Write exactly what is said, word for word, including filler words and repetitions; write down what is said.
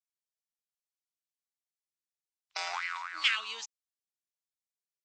Now you